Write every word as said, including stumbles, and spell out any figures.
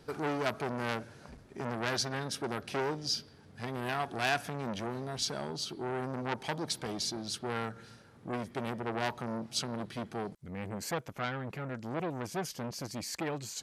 up in the, in the residence with our kids, hanging out, laughing, enjoying ourselves, or in the more public spaces where we've been able to welcome so many people. The man who set the fire encountered little resistance as he scaled